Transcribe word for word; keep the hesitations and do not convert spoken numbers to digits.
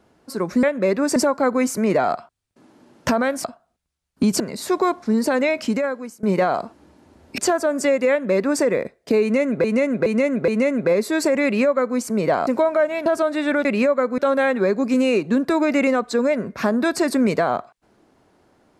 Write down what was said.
것으로 분산 매도 분석하고 있습니다. 다만 이천 수급 분산을 기대하고 있습니다. 이 차 전지에 대한 매도세를 개인은 메인은 메인은 메인은 매수세를 이어가고 있습니다. 증권가는 이 차 전지주를 이어가고 떠난 외국인이 눈독을 들인 업종은 반도체주입니다.